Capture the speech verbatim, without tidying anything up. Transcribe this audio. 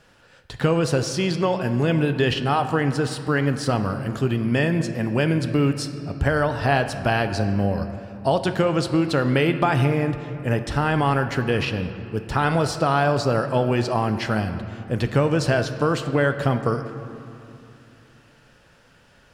Tecovas has seasonal and limited edition offerings this spring and summer, including men's and women's boots, apparel, hats, bags, and more. All Tecovas boots are made by hand in a time-honored tradition, with timeless styles that are always on trend. And Tecovas has first wear comfort